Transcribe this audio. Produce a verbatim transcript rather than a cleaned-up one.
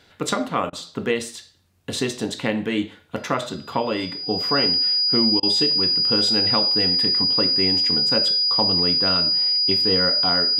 But sometimes the best assistance can be a trusted colleague or friend who will sit with the person and help them to complete the instruments. That's commonly done if there are